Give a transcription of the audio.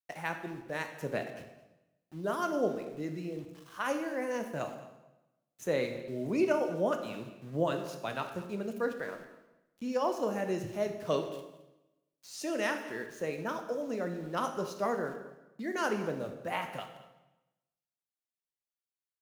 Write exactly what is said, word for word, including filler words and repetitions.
that happened back-to-back. Not only did the entire N F L say, well, we don't want you once by not picking him in the first round, he also had his head coach soon after say, not only are you not the starter, you're not even the backup.